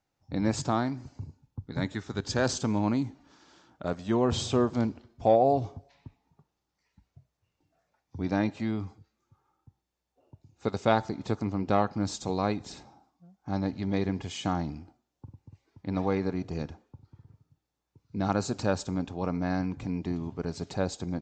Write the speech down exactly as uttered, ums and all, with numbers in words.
In this time, we thank you for the testimony of your servant Paul. We thank you for the fact that you took him from darkness to light and that you made him to shine in the way that he did. Not as a testament to what a man can do, but as a testament